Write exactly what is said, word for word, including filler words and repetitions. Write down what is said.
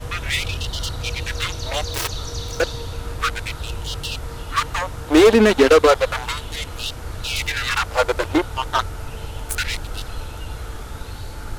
ಮೇಲಿನ ಎಡಭಾಗದಲ್ಲಿ ಎಡಭಾಗದಲ್ಲಿ